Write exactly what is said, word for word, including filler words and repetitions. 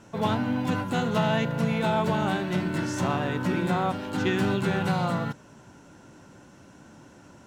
One with the light, we are one inside, we are children of